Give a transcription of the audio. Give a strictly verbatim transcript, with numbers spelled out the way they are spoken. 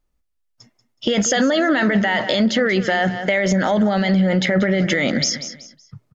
He had suddenly remembered that, in Tarifa, there is an old woman who interpreted dreams.